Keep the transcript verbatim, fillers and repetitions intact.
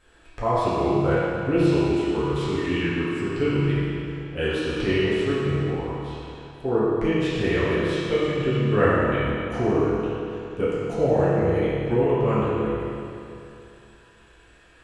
Possible that bristles were associated with fertility, as the tail certainly was, for a pig's tail is stuck into the ground and corded, that the corn may grow abundantly.